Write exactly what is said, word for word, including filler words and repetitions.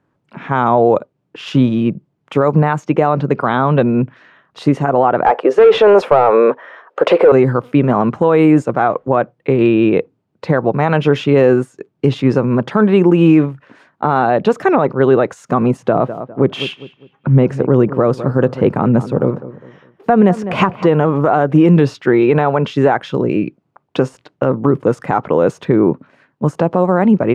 how she drove Nasty Gal into the ground, and she's had a lot of accusations from particularly her female employees about what a terrible manager she is, issues of maternity leave, uh, just kind of like really like scummy stuff, which, which, which, which makes it really gross for her to take on this sort of feminist captain of uh, the industry, you know, when she's actually just a ruthless capitalist who will step over anybody.